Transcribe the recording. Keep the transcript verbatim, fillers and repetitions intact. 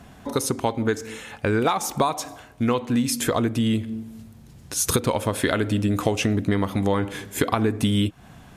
Podcast supporten willst. Last but not least, für alle, die das dritte Offer, für alle, die den Coaching mit mir machen wollen, für alle, die